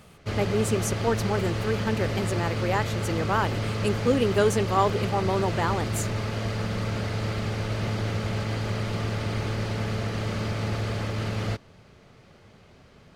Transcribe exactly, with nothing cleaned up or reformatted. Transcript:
Magnesium supports more than three hundred enzymatic reactions in your body, including those involved in hormonal balance.